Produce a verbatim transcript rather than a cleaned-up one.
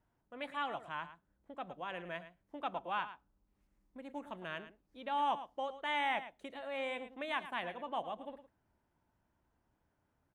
มันไม่เข้าหรอกคะผู้กำกับบอกว่าอะไรรู้ไหมผู้กำกับบอกว่าไม่ได้พูดคำนั้นอีดอกโป๊ะแตกคิดเอาเองไม่อยากใส่แล้วก็มาบอกว่าผู้กำกับ